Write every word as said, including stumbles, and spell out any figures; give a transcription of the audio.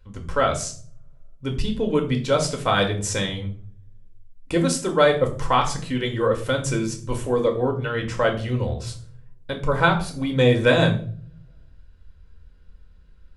of the press, the people would be justified in saying, "Give us the right of prosecuting your offenses before the ordinary tribunals, and perhaps we may then